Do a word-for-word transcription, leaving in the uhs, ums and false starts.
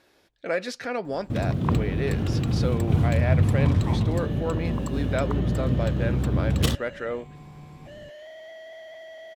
And I just kind of want that the way it is. So I had a friend restore it for me. I believe that one was done by Ben from Iron Fix Retro.